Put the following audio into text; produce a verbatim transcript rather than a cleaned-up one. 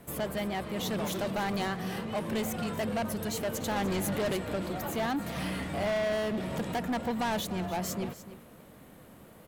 Sadzenia, pierwsze rusztowania, opryski, tak bardzo doświadczalnie, zbiory i produkcja. E, to tak na poważnie właśnie.